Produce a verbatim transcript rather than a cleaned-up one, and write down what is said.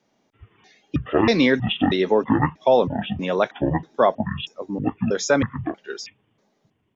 He pioneered the study of organic polymers and the electronic properties of molecular semiconductors.